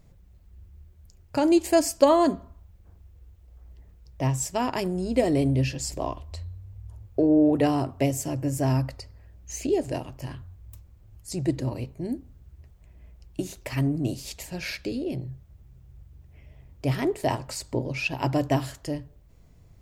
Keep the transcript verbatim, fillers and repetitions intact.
Kann nicht verstaan. Das war ein niederländisches Wort. Oder besser gesagt, vier Wörter. Sie bedeuten: Ich kann nicht verstehen. Der Handwerksbursche aber dachte: